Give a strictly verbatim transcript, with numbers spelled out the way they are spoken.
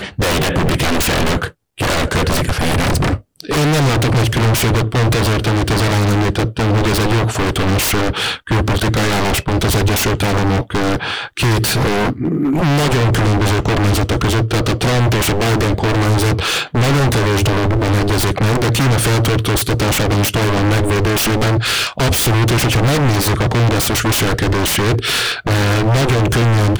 de egy republikánus elnök költözik a Fehérházba. Én nem látok nagy különbséget, pont ezért, amit az elején említettem, hogy ez egy jogfolytonos külpolitikai álláspont az Egyesült Államok két nagyon különböző kormányzata között, tehát a Trump és a Biden kormányzat nagyon kevés dologban egyezik meg, de Kína feltartóztatásában és Tajvan megvédésében abszolút, és hogyha megnézzük a kongresszus viselkedését, nagyon könnyen